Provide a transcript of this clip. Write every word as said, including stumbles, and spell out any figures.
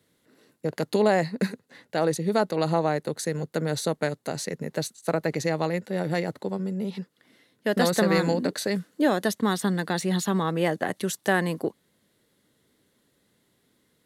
jotka tulee, tai olisi hyvä tulla havaituksi, mutta myös sopeuttaa siitä niitä strategisia valintoja yhä jatkuvammin niihin joo, nouseviin mä, muutoksiin. Joo, tästä mä oon Sannan kanssa ihan samaa mieltä, että just tämä niin kuin